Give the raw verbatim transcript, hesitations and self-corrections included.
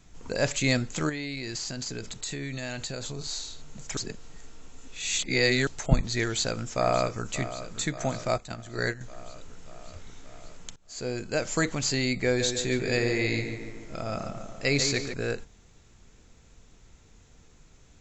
The F G M three is sensitive to two nanoteslas. Yeah, you're zero point zero seven five or two point five times greater. So that frequency goes to a uh, A S I C that